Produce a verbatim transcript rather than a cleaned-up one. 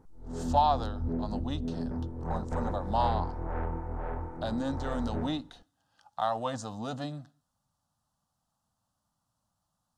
father on the weekend or in front of our mom. And then during the week, our ways of living